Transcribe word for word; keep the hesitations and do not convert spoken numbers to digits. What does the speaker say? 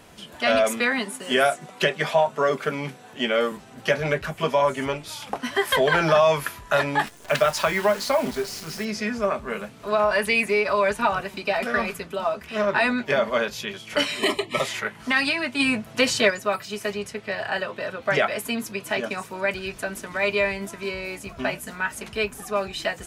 Gain um, experiences. Yeah, get your heart broken, you know, get in a couple of arguments, fall in love, and, and that's how you write songs. It's as easy as that, really. Well, as easy or as hard if you get a yeah. creative block. Yeah, um, yeah well, it's, it's true. That's true. Now, you with you this year as well, because you said you took a, a little bit of a break, yeah. but it seems to be taking yeah. off already. You've done some radio interviews, you've played mm. some massive gigs as well. You shared the